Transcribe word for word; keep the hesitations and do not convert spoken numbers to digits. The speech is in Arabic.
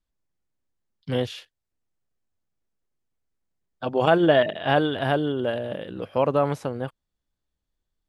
ماشي. طب وهل هل هل الحوار ده مثلا ياخد